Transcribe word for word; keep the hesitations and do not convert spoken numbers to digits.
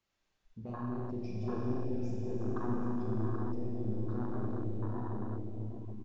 Barnett étudia à l'université de Californie, Terre de Notting à Londres.